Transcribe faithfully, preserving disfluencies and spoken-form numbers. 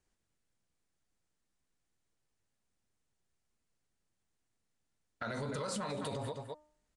انا كنت بسمع مقتطفات